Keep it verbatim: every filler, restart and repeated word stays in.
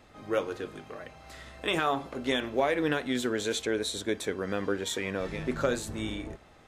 relatively bright. Anyhow, again, why do we not use a resistor? This is good to remember, just so you know again. Because the